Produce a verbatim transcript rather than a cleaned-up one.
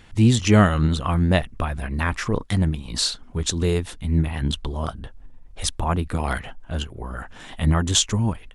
These germs are met by their natural enemies, which live in man's blood, his bodyguard, as it were, and are destroyed.